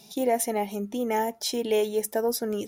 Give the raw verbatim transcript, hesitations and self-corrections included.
giras en Argentina, Chile y Estados Unidos.